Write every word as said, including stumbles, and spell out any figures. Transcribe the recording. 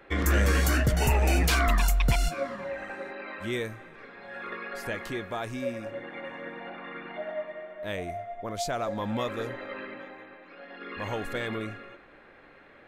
Yeah, it's that kid Vahid. Hey, wanna shout out my mother, my whole family.